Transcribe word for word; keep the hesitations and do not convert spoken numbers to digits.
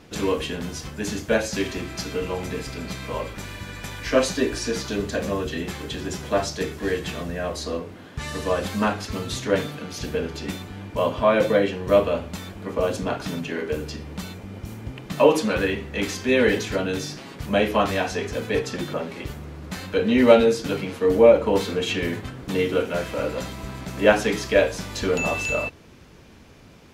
Two options. This is best suited to the long distance pod. Trustix System technology, which is this plastic bridge on the outsole, provides maximum strength and stability, while high abrasion rubber provides maximum durability. Ultimately, experienced runners may find the Asics a bit too clunky, but new runners looking for a workhorse of a shoe need look no further. The Asics gets two and a half stars.